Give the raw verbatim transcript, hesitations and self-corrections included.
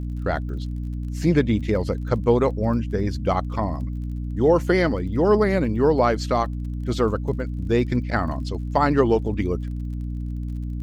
contractors. See the details at Kubota Orange Days dot com. Your family, your land, and your livestock deserve equipment they can count on, so find your local dealer today.